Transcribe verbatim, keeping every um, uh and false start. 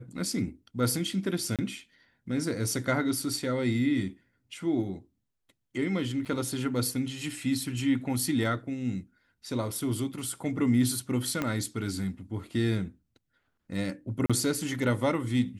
assim, bastante interessante, mas essa carga social aí, tipo, eu imagino que ela seja bastante difícil de conciliar com, sei lá, os seus outros compromissos profissionais, por exemplo, porque é, o processo de gravar o vídeo,